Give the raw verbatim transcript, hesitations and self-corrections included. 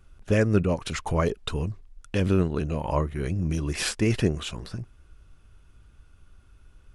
Then the doctor's quiet tone, evidently not arguing, merely stating something.